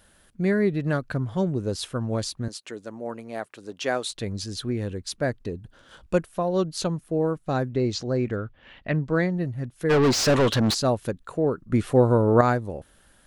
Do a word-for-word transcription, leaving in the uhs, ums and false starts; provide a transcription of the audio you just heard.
Mary did not come home with us from Westminster the morning after the joustings as we had expected, but followed some four or five days later, and Brandon had fairly settled himself at court before her arrival.